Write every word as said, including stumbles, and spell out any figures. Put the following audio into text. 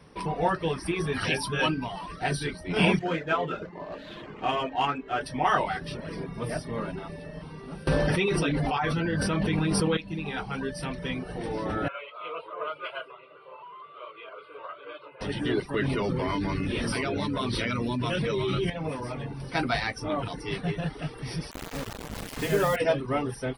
for Oracle of Seasons as the, one ball. As the Game Boy Zelda um, on uh, tomorrow, actually. What's the score right now? I think it's like five hundred something Link's Awakening and one hundred something for... Did you do the quick kill bomb on... Yes, I got one bomb, so I got a one bomb kill on him. Kind of by accident, but I'll take it. Did you already have the run with Sense?